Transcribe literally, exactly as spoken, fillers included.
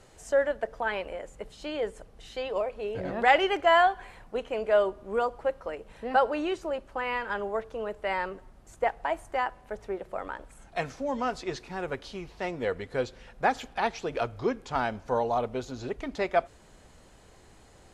assertive the client is. If she is, she or he, yeah. ready to go, we can go real quickly. Yeah. But we usually plan on working with them step by step for three to four months. And four months is kind of a key thing there, because that's actually a good time for a lot of businesses. It can take up